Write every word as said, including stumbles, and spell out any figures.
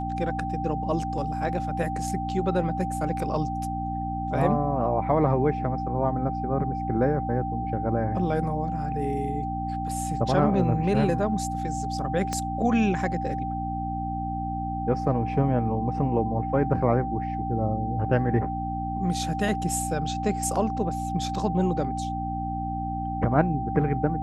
كده تضرب الت ولا حاجه فتعكس الكيو بدل ما تعكس عليك الالت. فاهم؟ اه، او احاول اهوشها مثلا، هو اعمل نفسي برمي سكلايه فهي تقوم مشغلاها يعني. الله ينور عليك. بس طب انا انا تشامبيون مش ميل ده فاهم مستفز بصراحه، بيعكس كل حاجه تقريبا. يا اسطى، انا مش فاهم يعني لو مثلا لو مالفايت دخل عليه بوشه كده هتعمل ايه؟ مش هتعكس مش هتعكس الته، بس مش هتاخد منه دامج. كمان بتلغي الدمج.